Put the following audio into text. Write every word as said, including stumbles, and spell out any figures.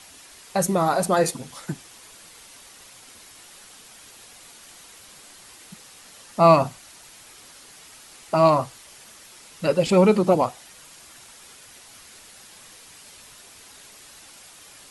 اسمع اسمع اسمه. اه. اه. لا ده شهرته طبعا.